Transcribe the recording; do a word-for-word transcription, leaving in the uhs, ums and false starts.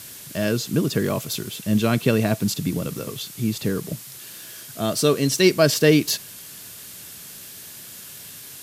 as military officers, and John Kelly happens to be one of those. He's terrible. Uh, so in State by State,